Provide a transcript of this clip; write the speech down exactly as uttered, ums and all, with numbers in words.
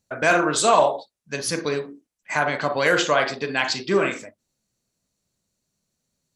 a better result than simply having a couple of airstrikes that didn't actually do anything.